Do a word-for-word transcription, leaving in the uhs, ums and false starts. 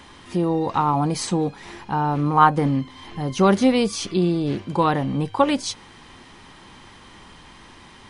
A oni su a, Mladen Đorđević i Goran Nikolić.